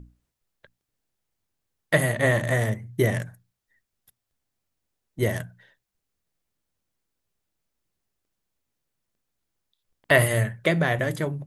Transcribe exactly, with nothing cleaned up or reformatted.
À à à, dạ dạ. À, cái bài đó trong